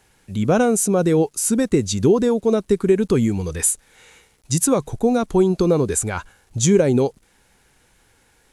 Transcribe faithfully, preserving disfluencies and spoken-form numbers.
リバランスまでをすべて自動で行ってくれるというものです。実はここがポイントなのですが、従来の